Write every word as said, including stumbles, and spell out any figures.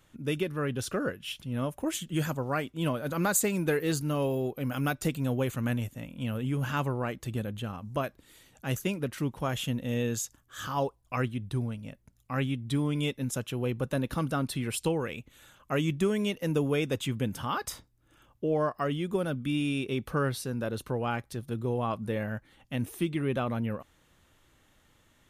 they get very discouraged. You know, of course you have a right, you know, I'm not saying there is no, I'm not taking away from anything, you know, you have a right to get a job, but I think the true question is, how are you doing it? Are you doing it in such a way? But then it comes down to your story. Are you doing it in the way that you've been taught? Or are you going to be a person that is proactive to go out there and figure it out on your own?